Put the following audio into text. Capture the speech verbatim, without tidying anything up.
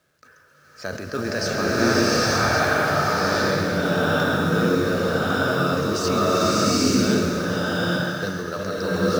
Saat itu kita sepakat dan beberapa tokoh